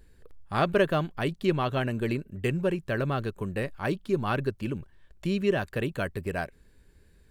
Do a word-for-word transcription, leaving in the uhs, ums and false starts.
Abraham ஐக்கிய மாகாணங்களின் டென்வரைத் தளமாகக் கொண்ட ஐக்கிய மார்க்கத்திலும் தீவிர அக்கறை காட்டுகிறார்.